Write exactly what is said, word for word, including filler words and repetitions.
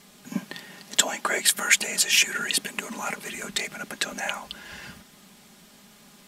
It's only Greg's first day as a shooter. He's been doing a lot of videotaping up until now.